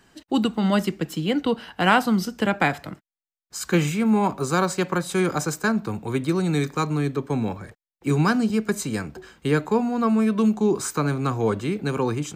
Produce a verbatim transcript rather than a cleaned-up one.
у допомозі пацієнту разом з терапевтом. Скажімо, зараз я працюю асистентом у відділенні невідкладної допомоги. І в мене є пацієнт, якому, на мою думку, стане в нагоді неврологічна